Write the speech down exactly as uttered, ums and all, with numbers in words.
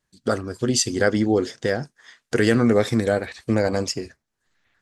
A lo mejor y seguirá vivo el G T A, pero ya no le va a generar una ganancia.